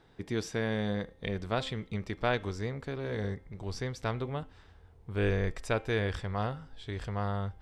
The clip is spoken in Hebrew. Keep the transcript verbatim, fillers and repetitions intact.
הייתי עושה דבש עם, עם טיפה אגוזים כאלה, גרוסים, סתם דוגמה, וקצת חמה, שהיא חמה